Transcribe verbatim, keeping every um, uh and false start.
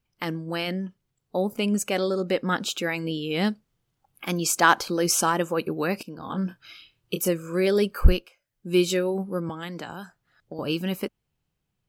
And when all things get a little bit much during the year and you start to lose sight of what you're working on, it's a really quick visual reminder, or even if it's